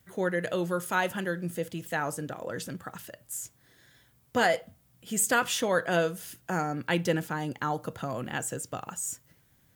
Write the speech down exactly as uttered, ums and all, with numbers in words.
recorded over five hundred fifty thousand dollars in profits. But he stopped short of um, identifying Al Capone as his boss.